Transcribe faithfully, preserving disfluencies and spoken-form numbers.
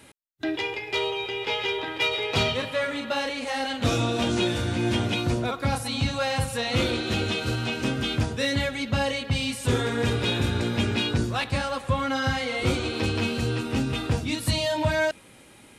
If everybody had an ocean across the U S A, then everybody'd be serving like California.